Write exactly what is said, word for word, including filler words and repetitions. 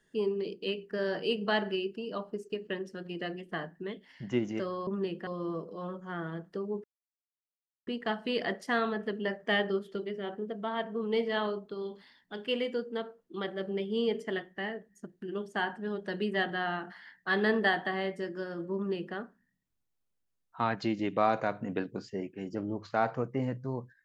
इन एक एक बार गई थी ऑफिस के फ्रेंड्स वगैरह के साथ में। जी जी। तो घूमने का तो, हाँ तो वो भी काफी अच्छा मतलब लगता है दोस्तों के साथ। मतलब बाहर घूमने जाओ तो अकेले तो उतना मतलब नहीं अच्छा लगता है, सब लोग साथ में हो तभी ज्यादा आनंद आता है जगह घूमने का। हाँ जी जी, बात आपने बिल्कुल सही कही। जब लोग साथ होते हैं तो